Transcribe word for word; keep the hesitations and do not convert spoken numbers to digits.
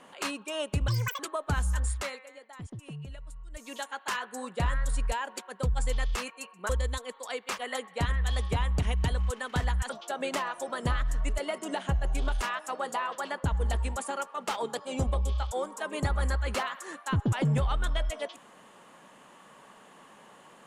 Hindi, di ma lumabas ang smell. Kaya Dashki, ilabas mo na yun nakatago dyan. To sigar, di pa daw kasi natitikman. Muna nang ito ay pigalagyan, palagyan. Kahit alam ko na malakas kami na ako mana. Detalyado lahat at di makakawala. Walang tapon, lagi masarap ang baon. At ngayong bagong taon, kami naman nataya. Takpan nyo ang mga negative.